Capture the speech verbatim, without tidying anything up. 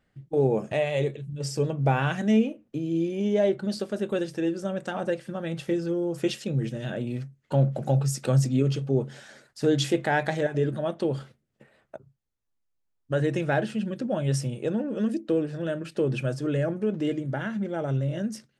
Pô, é, ele ele começou no Barney e aí começou a fazer coisas de televisão e tal, até que finalmente fez, o, fez filmes, né? Aí con- con- conseguiu, tipo, solidificar a carreira dele como ator. Mas ele tem vários filmes muito bons, assim. Eu não, eu não vi todos, não lembro de todos, mas eu lembro dele em Barbie, La La Land.